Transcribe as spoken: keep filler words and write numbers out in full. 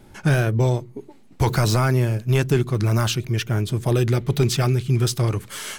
bo pokazanie nie tylko dla naszych mieszkańców, ale i dla potencjalnych inwestorów,